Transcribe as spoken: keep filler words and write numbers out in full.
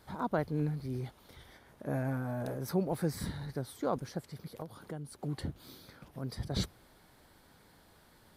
Arbeiten, die, äh, das Homeoffice, das ja, beschäftigt mich auch ganz gut. Und das